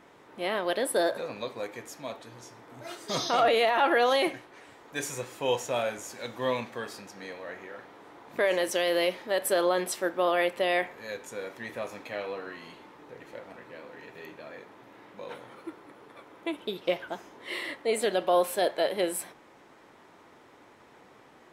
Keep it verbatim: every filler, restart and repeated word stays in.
Yeah, what is it? It doesn't look like it smudges. Oh yeah, really? This is a full size, a grown person's meal right here. For an Israeli. That's a Lunsford bowl right there. Yeah, it's a three thousand calorie, thirty-five hundred calorie a day diet bowl. Yeah. These are the bowl set that his